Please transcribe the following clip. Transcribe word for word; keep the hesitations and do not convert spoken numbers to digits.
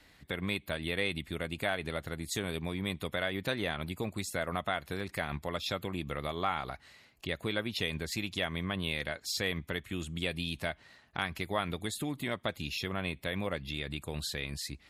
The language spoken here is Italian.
permetta agli eredi più radicali della tradizione del movimento operaio italiano di conquistare una parte del campo lasciato libero dall'ala, che a quella vicenda si richiama in maniera sempre più sbiadita, anche quando quest'ultima patisce una netta emorragia di consensi.